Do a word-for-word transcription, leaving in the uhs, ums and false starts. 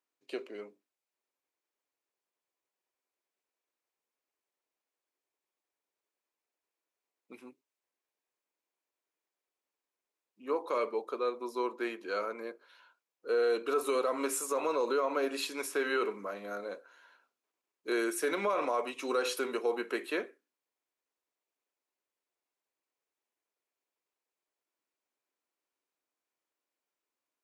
yapıyorum. Hı hı. Yok abi, o kadar da zor değil ya. Hani e, biraz öğrenmesi zaman alıyor ama el işini seviyorum ben yani. E, senin var mı abi hiç uğraştığın bir hobi peki?